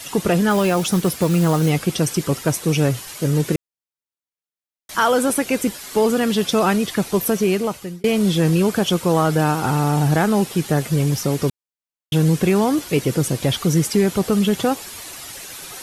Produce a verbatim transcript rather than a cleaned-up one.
Prehnalo, ja už som to spomínala v nejakej časti podcastu, že ten vnútri. Ale zase keď si pozriem, že čo Anička v podstate jedla v ten deň, že Milka čokoláda a hranolky, tak nemusel to že Nutrilon. Viete, to sa ťažko zisťuje potom, že čo?